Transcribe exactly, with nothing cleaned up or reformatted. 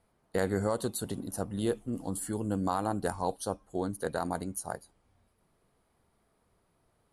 Er gehörte zu den etablierten und führenden Malern der Hauptstadt Polens der damaligen Zeit.